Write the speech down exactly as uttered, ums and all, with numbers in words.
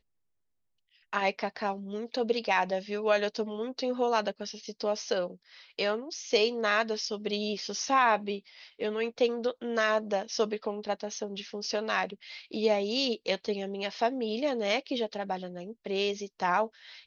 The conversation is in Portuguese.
Ai, Cacau, muito obrigada, viu? Olha, eu tô muito enrolada com essa situação. Eu não sei nada sobre isso, sabe? Eu não entendo nada sobre contratação de funcionário. E aí, eu tenho a minha família, né, que já trabalha na empresa e tal.